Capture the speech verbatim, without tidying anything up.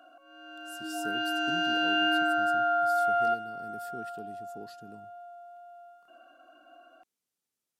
Sich selbst in die Augen zu fassen, ist für Helena eine fürchterliche Vorstellung.